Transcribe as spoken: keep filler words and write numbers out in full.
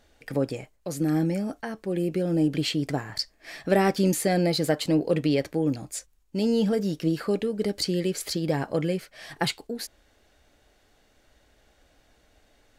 K vodě, oznámil a políbil nejbližší tvář. Vrátím se, než začnou odbíjet půlnoc. Nyní hledí k východu, kde příliv střídá odliv, až k úst...